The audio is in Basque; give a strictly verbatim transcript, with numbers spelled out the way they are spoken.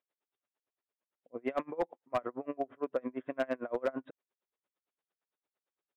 Odhiambok marbungu fruta indigenaren laborantza